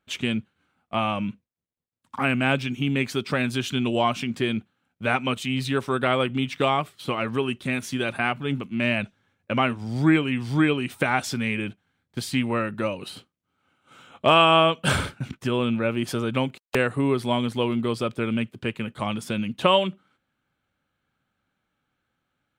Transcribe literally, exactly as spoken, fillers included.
Ovechkin. Um, I imagine he makes the transition into Washington that much easier for a guy like Michkov, so I really can't see that happening. But man, am I really, really fascinated to see where it goes. Uh, Dylan Revy says, I don't care who, as long as Logan goes up there to make the pick in a condescending tone.